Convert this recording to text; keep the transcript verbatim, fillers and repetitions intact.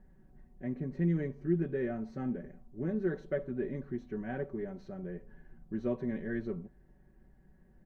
and continuing through the day on Sunday. Winds are expected to increase dramatically on Sunday, resulting in areas of